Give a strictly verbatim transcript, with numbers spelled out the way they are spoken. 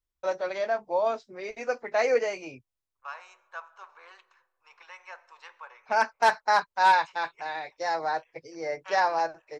पता चल गया ना बॉस, मेरी तो पिटाई हो जाएगी। भाई तब तो बेल्ट निकलेंगे तुझे पड़ेगा। क्या बात कही है, क्या बात कही